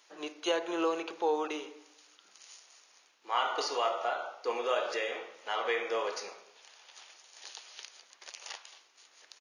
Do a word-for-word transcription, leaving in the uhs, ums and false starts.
నిత్యాగ్నిలోనికి పోవుడి. Mark సువార్త తొమ్మిదో అధ్యాయం నలభై ఎనిమిదో వచనం.